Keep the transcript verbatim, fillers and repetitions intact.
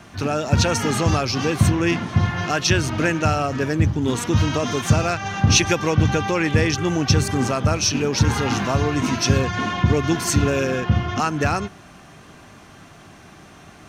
Această zonă a județului, acest brand a devenit cunoscut în toată țara și că producătorii de aici nu muncesc în zadar și reușesc să-și valorifice producțiile an de an.